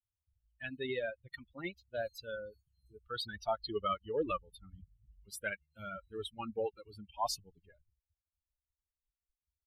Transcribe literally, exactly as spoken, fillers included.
And the uh, the complaint that uh, the person I talked to about your level, Tony, was that uh, there was one bolt that was impossible to get.